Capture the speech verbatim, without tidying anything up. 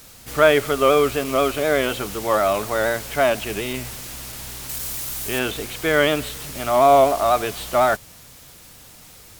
Pray for those in those areas of the world where tragedy is experienced in all of its dark